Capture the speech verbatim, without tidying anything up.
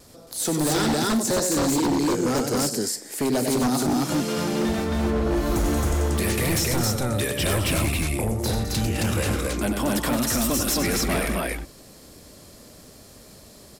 Zum Lernprozess im Leben gehört es, Fehler zu machen. Der Gangster, der Junkie und die Herren. Ein Podcast von S W R zwei.